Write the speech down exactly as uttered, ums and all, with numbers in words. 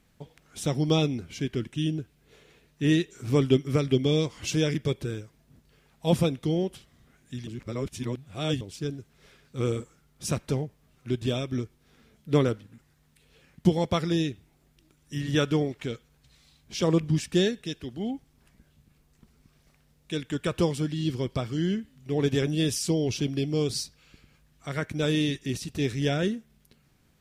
Saruman chez Tolkien et Voldemort chez Harry Potter. En fin de compte, il y a l'ancienne euh, Satan, le diable, dans la Bible. Pour en parler, il y a donc Charlotte Bousquet qui est au bout, quelques quatorze livres parus, dont les derniers sont chez Mnemos, Arachnae et Cytheriae,